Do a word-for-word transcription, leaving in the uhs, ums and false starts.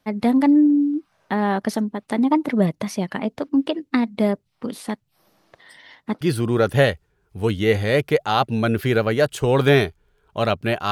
Kadang kan eh, kesempatannya kan terbatas ya Kak. Itu mungkin ada pusat at- की ज़रूरत है, वो ये है कि आप मनफ़ी रवैया छोड़ दें और अपने